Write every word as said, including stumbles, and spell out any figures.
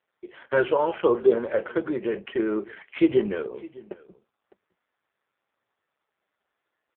has also been attributed to Chidinu.